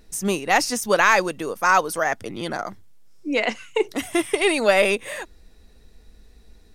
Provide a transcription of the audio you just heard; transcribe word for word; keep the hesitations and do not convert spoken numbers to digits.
It's me. That's just what I would do if I was rapping, you know. Yeah. Anyway.